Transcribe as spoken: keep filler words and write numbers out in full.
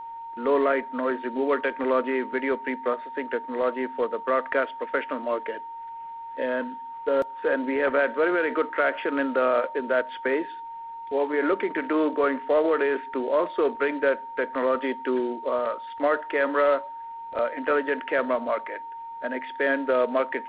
low light noise removal technology, video pre-processing technology for the broadcast professional market. And the, and we have had very, very good traction in the in that space. What we are looking to do going forward is to also bring that technology to uh, smart camera, uh, intelligent camera market, and expand the market